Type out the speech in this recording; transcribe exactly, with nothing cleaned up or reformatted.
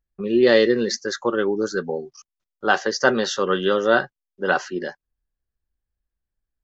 família eren les tres corregudes de bous, la festa més sorollosa de la fira.